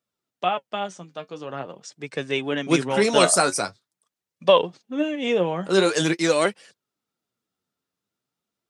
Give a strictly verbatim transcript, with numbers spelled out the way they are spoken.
papas on tacos dorados because they wouldn't be with rolled cream or up. Salsa. Both, either or. A little, a little either or.